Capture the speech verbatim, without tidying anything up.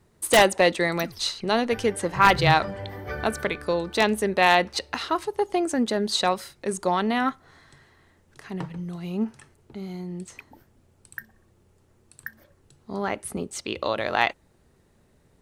Dad's bedroom, which none of the kids have had yet. That's pretty cool. Gem's in bed. Half of the things on Gem's shelf is gone now. Kind of annoying. And all lights need to be auto light.